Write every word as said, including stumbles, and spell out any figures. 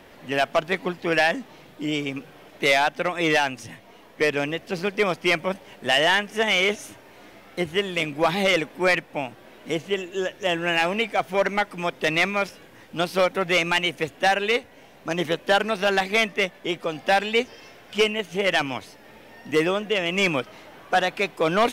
de la parte cultural y teatro y danza. Pero en estos últimos tiempos la danza es, es el lenguaje del cuerpo, es el, la, la única forma como tenemos nosotros de manifestarle, manifestarnos a la gente y contarles quiénes éramos, de dónde venimos, para que conozcan